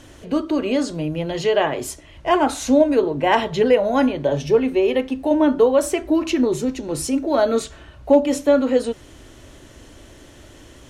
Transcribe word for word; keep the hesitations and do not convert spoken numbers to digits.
do turismo em Minas Gerais. Ela assume o lugar de Leônidas de Oliveira, que comandou a Secult nos últimos cinco anos, conquistando resultados